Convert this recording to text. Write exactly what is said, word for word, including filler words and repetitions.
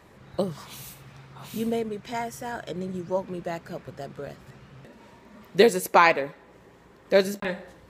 Oh, you made me pass out and then you woke me back up with that breath. There's a spider. There's a spider.